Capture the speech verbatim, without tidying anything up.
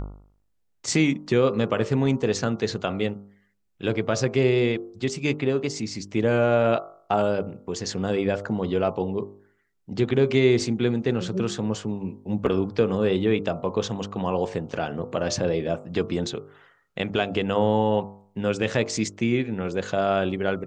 Sí, yo me parece muy interesante eso también. Lo que pasa que yo sí que creo que si existiera, ah, pues es una deidad como yo la pongo, yo creo que simplemente nosotros Ujú. somos un, un producto, ¿no? De ello y tampoco somos como algo central, ¿no? Para esa deidad, yo pienso. En plan que no nos deja existir, nos deja libre albedrío